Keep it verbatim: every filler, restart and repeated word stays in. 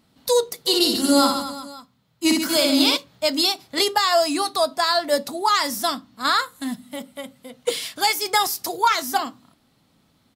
tout immigrant ukrainien, eh bien, li ba yo total de trois ans, hein? Résidence trois ans.